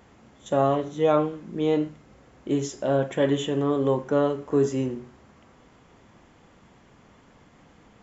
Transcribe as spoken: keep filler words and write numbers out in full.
Jajangmyeon is a traditional local cuisine.